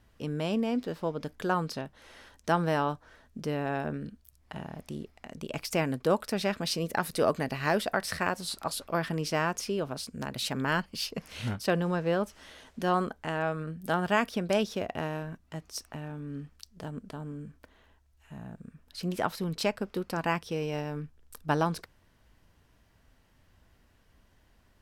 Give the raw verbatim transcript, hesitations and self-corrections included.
in meeneemt, bijvoorbeeld de klanten, dan wel de, uh, die, die externe dokter, zeg maar. Als je niet af en toe ook naar de huisarts gaat als, als organisatie, of als naar de shamaan, als je ja. zo noemen wilt, dan, um, dan raak je een beetje uh, het... Um, dan, dan um, als je niet af en toe een check-up doet, dan raak je je balans.